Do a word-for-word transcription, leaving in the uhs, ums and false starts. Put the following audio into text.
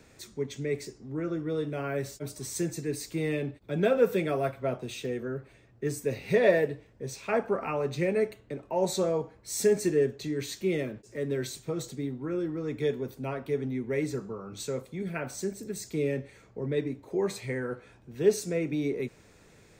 which makes it really, really nice. It comes to sensitive skin. Another thing I like about this shaver is the head is hyperallergenic and also sensitive to your skin. And they're supposed to be really, really good with not giving you razor burns. So if you have sensitive skin or maybe coarse hair, this may be a